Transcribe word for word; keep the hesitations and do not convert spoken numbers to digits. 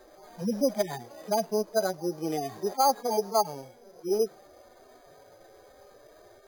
मुद्दे क्या है, क्या सोच कर आप वोट देने आए? विकास का मुद्दा है।